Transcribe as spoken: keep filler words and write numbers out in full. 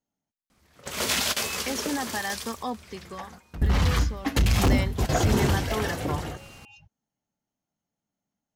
Es un aparato óptico precursor del cinematógrafo.